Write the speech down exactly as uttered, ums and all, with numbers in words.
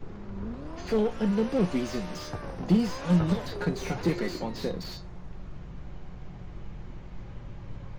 For a number of reasons, these are not constructive responses.